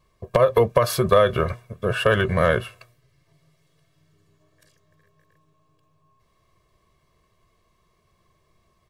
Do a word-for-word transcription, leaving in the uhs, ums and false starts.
Opa opacidade, ó. Vou deixar ele mais.